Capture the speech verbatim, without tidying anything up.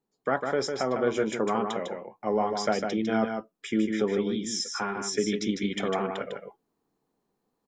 Breakfast Television Toronto, alongside Dina Pugliese on City T V Toronto.